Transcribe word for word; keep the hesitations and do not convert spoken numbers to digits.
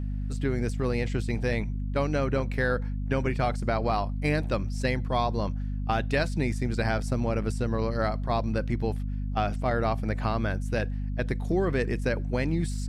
is doing this really interesting thing. Don't know, don't care. Nobody talks about WoW. Anthem, same problem. Uh, Destiny seems to have somewhat of a similar uh, problem that people uh, fired off in the comments, that at the core of it, it's that when you